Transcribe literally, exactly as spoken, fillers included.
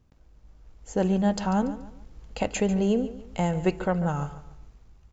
Selena Tan Catherine Lim and Vikram Nair